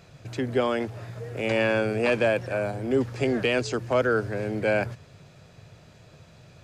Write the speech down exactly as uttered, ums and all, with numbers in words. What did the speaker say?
Going, and he had that uh, new Ping Dancer putter, and uh,